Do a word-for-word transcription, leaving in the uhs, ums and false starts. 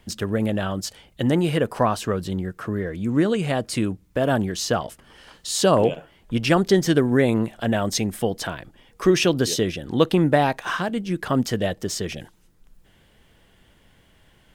to ring announce, and then you hit a crossroads in your career. You really had to bet on yourself. So yeah. you jumped into the ring announcing full-time. Crucial decision. Yeah. Looking back, how did you come to that decision?